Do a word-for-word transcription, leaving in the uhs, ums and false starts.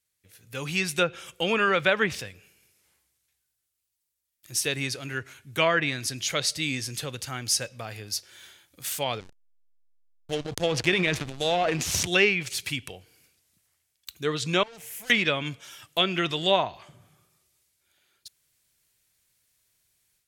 though he is the owner of everything. Instead, he is under guardians and trustees until the time set by his Father. What Paul is getting at is that the law enslaved people. There was no freedom under the law.